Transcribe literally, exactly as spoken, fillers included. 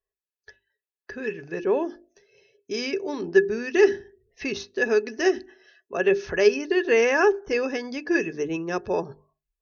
Kurverå. I ondeburet, første høgde, var det flere rea til å henge kurveringa på.